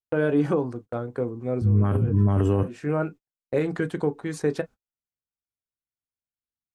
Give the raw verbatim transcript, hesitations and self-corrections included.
Bu sefer iyi olduk kanka. Bunlar zor Bunlar, tabii. bunlar zor. Yani şu an en kötü kokuyu seçen